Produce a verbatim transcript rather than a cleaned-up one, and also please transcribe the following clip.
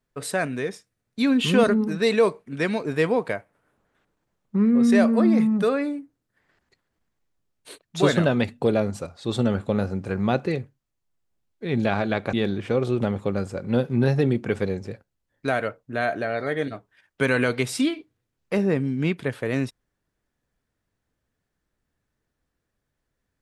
los Andes y un short Mm, de, lo, de, Mo- de Boca. O sea, hoy mm. estoy... Sos Bueno, una mezcolanza, sos una mezcolanza entre el mate, eh, la, la ca- y el short, sos una mezcolanza. No, no es de mi preferencia. claro, la, la verdad que no. Pero lo que sí es de mi preferencia